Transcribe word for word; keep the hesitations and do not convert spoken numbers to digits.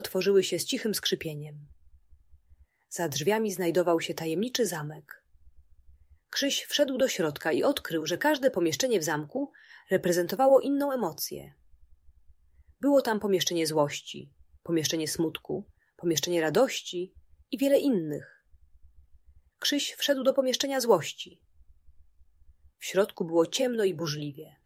otworzyły się z cichym skrzypieniem. Za drzwiami znajdował się tajemniczy zamek. Krzyś wszedł do środka i odkrył, że każde pomieszczenie w zamku reprezentowało inną emocję. Było tam pomieszczenie złości, pomieszczenie smutku, pomieszczenie radości i wiele innych. Krzyś wszedł do pomieszczenia złości. W środku było ciemno i burzliwie.